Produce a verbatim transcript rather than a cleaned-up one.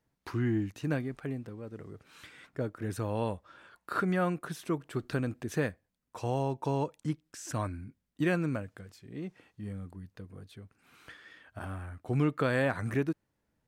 불티나게 팔린다고 하더라고요. 그러니까 그래서 크면 클수록 좋다는 뜻의 거거익선이라는 말까지 유행하고 있다고 하죠. 아, 고물가에 안 그래도